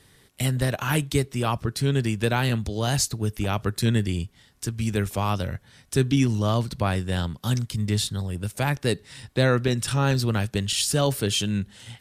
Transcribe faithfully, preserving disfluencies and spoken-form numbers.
and that I get the opportunity, that I am blessed with the opportunity to be their father, to be loved by them unconditionally. The fact that there have been times when I've been selfish and